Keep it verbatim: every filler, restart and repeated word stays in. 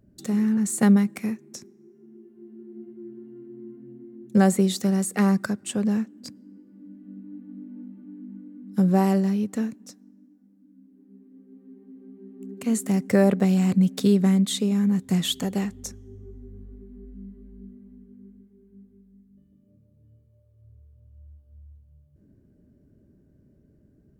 el a szemeket, lazítsd el az állkapcsodat, a vállaidat. Kezd el körbejárni kíváncsian a testedet.